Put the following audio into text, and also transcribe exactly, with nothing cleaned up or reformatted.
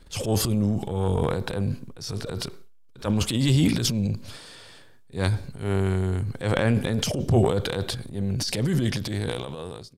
truffet nu, og at, at, altså, at der måske ikke helt er sådan, ja, øh, er, en, er en tro på, at, at jamen, skal vi virkelig det her, eller hvad? Altså,